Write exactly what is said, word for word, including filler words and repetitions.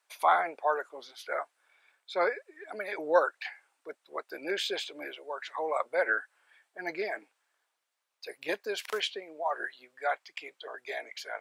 fine particles and stuff. So, I mean, it worked. But what the new system is, it works a whole lot better. And again, to get this pristine water, you've got to keep the organics out